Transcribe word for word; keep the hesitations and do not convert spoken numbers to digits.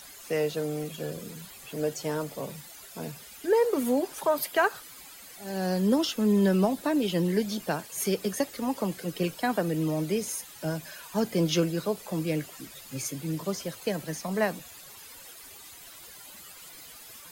C'est, je, je, je me tiens pas. Ouais. Même vous, Franziska? euh, Non, je ne mens pas, mais je ne le dis pas. C'est exactement comme quand quelqu'un va me demander euh, « Oh, t'as une jolie robe, combien elle coûte ?» Mais c'est d'une grossièreté invraisemblable.